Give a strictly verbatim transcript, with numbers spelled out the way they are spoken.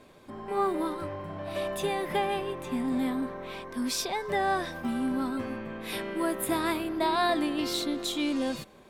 莫忘天黑天亮都显得迷惘，我在哪里失去了